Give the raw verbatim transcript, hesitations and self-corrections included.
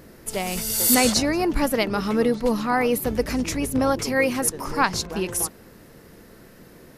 Day. Nigerian President Muhammadu Buhari said the country's military has crushed the extreme